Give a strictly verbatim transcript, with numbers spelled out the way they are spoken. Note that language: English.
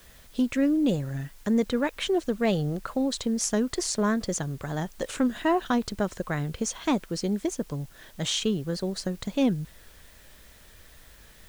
He drew nearer, and the direction of the rain caused him so to slant his umbrella that from her height above the ground his head was invisible, as she was also to him.